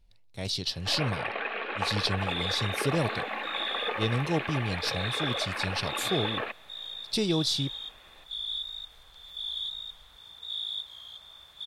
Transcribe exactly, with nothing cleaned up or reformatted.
改写程式码以及整理文献资料等，也能够避免重复及减少错误。借由其